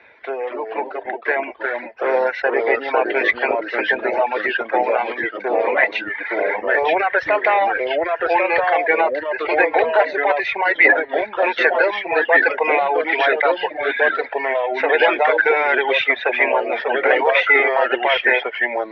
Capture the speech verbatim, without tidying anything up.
lucru că putem să revenim atunci când suntem dezamăgiți după un anumit meci. Una peste alta, un campionat destul de bun, dar se poate și mai bine. Că nu cedăm, ne batem până la ultima etapă. Să vedem dacă reușim să fim în play-off și mai departe